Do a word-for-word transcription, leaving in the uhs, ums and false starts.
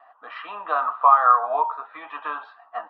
Machine gun fire awoke the fugitives, and